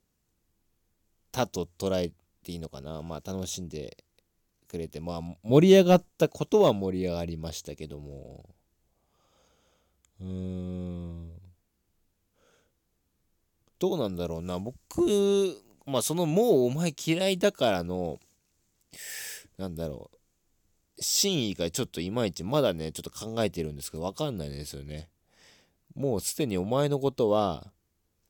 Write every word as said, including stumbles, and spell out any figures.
たと捉えていいのかな。まあ楽しんでくれて、まあ盛り上がったことは盛り上がりましたけども、うーんどうなんだろうな。僕まあそのもうお前嫌いだからのなんだろう真意がちょっといまいちまだねちょっと考えてるんですけど分かんないんですよね。もうすでにお前のことは